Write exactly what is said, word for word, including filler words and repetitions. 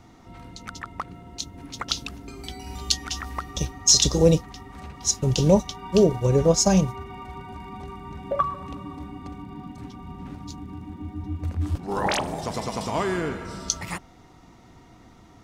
Oke, secukupnya nih. Sebelum penuh. Oh, ada raw sign.